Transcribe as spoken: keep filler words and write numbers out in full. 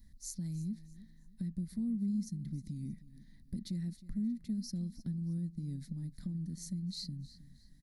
Slave, I before reasoned with you, but you have proved yourself unworthy of my condescension.